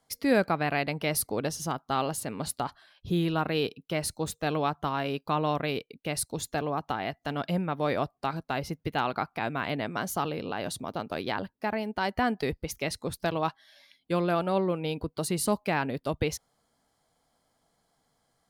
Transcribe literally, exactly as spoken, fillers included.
työkavereiden keskuudessa saattaa olla semmoista hiilarikeskustelua tai kalorikeskustelua tai että no en mä voi ottaa tai sit pitää alkaa käymään enemmän salilla, jos mä otan ton jälkkärin tai tämän tyyppistä keskustelua, jolle on ollut niin kuin tosi sokea nyt opiskella